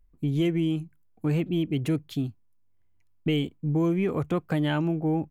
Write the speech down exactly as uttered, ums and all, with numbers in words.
yewi o heɓi ɓe jokki ɓe bo wi o tokka nyamugo